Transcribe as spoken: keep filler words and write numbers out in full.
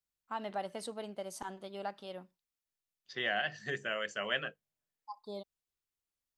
Ah, me parece súper interesante, yo la quiero. Sí, ah, está, está buena. La quiero.